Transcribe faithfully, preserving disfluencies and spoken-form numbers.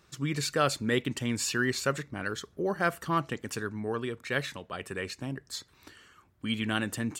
we discuss may contain serious subject matters or have content considered morally objectionable by today's standards. We do not intend